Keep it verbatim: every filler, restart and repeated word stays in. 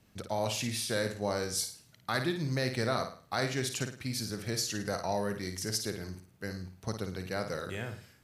all she said was, I didn't make it up. I just took pieces of history that already existed and, and put them together. Yeah.